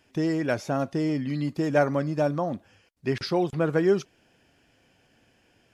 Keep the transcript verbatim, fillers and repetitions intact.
la santé, l'unité, l'harmonie dans le monde. Des choses merveilleuses.